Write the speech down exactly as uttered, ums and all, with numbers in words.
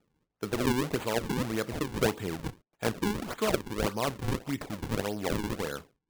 The video link is also on the episode show page, and please subscribe to our Mod YouTube channel while you're there.